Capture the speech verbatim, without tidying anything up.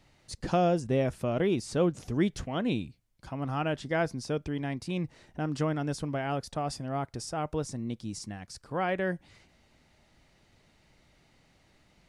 It's because they're furry. So three twenty. Coming hot at you guys in episode three nineteen. And I'm joined on this one by Alex Tossing the Rock Tosopoulos and Nikki Snacks Kreider.